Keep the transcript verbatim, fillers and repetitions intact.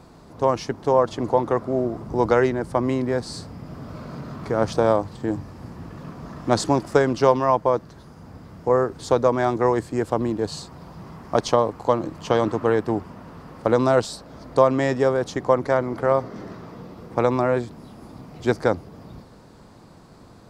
Tonë shqiptarë që më kanë kërku llogarinë e familjes, kjo është ajo që nësë mund këthejmë gjo mrapat, por sa do me janë ngroj fije familjes, atë që janë të përjetu. Falemnderës tonë medjave që i kanë kanë në kra, falemnderës gjithë kanë.